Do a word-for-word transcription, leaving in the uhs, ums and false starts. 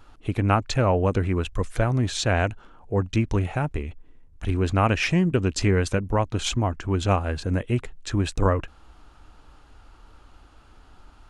He could not tell whether he was profoundly sad or deeply happy, but he was not ashamed of the tears that brought the smart to his eyes and the ache to his throat.